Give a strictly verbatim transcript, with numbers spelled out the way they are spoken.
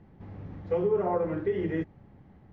చదువు రావడం అంటే ఇదే